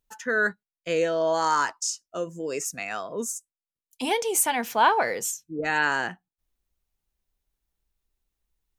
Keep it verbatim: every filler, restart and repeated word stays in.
her a lot of voicemails. And he sent her flowers. Yeah.